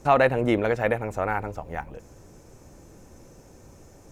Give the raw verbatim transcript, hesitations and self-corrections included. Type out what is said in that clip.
เข้าได้ทั้งยิมแล้วก็ใช้ได้ทั้งซาวน่าทั้งสองอย่างเลย